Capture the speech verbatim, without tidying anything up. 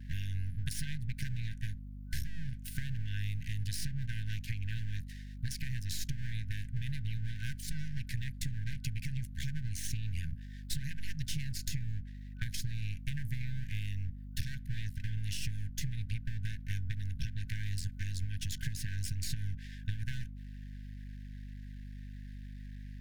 um, besides becoming a, a cool friend of mine and just someone that I like hanging out with, this guy has a story that many of you will absolutely connect to and relate to because you've probably seen him. So I haven't had the chance to actually interview and talk with on this show too many people that have been in the public eye as, as much as Chris has, and so uh, without